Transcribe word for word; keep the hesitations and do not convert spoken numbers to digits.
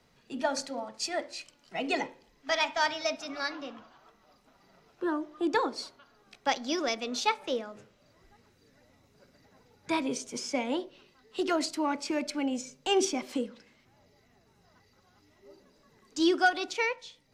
He goes to our church, regular. But I thought he lived in London. Well, he does. But you live in Sheffield. That is to say, he goes to our church when he's in Sheffield. Do you go to church?